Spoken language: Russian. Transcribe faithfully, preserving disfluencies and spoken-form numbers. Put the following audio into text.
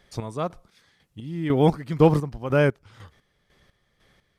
назад, и он каким-то образом попадает